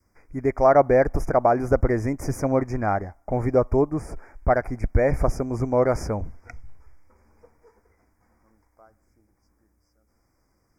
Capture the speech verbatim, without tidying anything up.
E declaro abertos os trabalhos da presente sessão ordinária. Convido a todos para que de pé façamos uma oração.